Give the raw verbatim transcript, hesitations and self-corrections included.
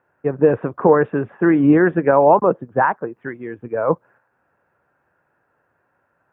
of this, of course, is three years ago, almost exactly three years ago.